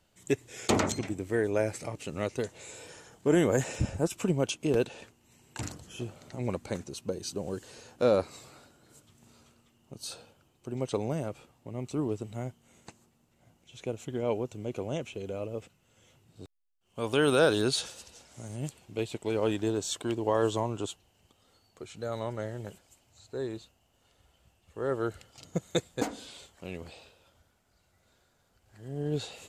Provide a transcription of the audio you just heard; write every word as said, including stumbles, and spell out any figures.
This could be the very last option right there. But anyway, that's pretty much it. I'm going to paint this base, don't worry. Uh, that's pretty much a lamp when I'm through with it. I just got to figure out what to make a lampshade out of. Well, there that is. All right. Basically, all you did is screw the wires on and just push it down on there, and it stays forever. Anyway, there's